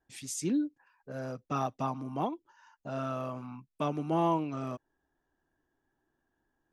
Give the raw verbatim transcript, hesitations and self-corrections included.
difficile euh, par, par moment. Euh, par moment, euh,